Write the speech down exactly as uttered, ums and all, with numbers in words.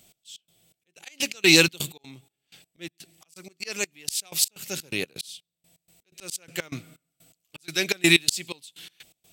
Het eintlik na die Here toe gekom met, as ek moet eerlik wees, selfsugtige redes. Dit as ek, um, as ek dink aan hierdie disciples,